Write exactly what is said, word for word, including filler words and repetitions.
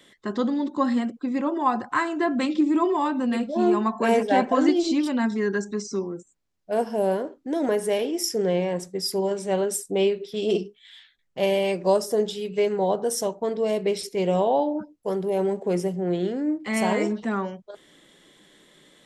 Tá todo mundo correndo porque virou moda. Ah, ainda bem que virou moda, Que né? Que é bom, uma é coisa que é positiva exatamente. na vida das pessoas. Aham. Não, mas é isso, né? As pessoas, elas meio que é, gostam de ver moda só quando é besterol, quando é uma coisa ruim, É, sabe? então.